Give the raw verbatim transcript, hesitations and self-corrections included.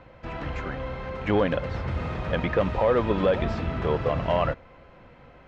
Retreat. Join us and become part of a legacy built on honor.